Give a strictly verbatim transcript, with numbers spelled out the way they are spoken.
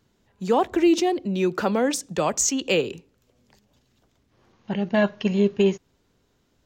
York Region Newcomers dot C A। और अब आपके लिए पेश